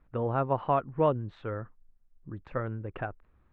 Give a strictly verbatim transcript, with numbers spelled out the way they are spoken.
"They'll have a hot run, sir," returned the captain.